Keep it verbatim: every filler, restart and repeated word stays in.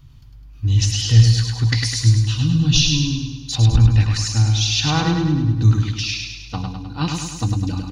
нийслэлээс хөдөлсөн тан машин цоврон давхсаар шарын дөрөлж зам алс замдаа